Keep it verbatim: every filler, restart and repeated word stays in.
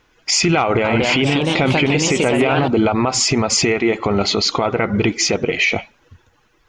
Si laurea infine campionessa italiana della massima serie con la sua squadra Brixia Brescia.